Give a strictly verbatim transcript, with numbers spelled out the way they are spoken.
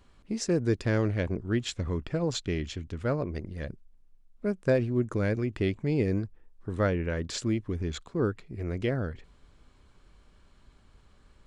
He said the town hadn't reached the hotel stage of development yet, but that he would gladly take me in, provided I'd sleep with his clerk in the garret.